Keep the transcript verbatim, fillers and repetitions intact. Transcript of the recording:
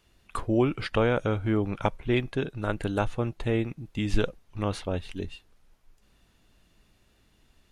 Kohl Steuererhöhungen ablehnte, nannte Lafontaine diese unausweichlich.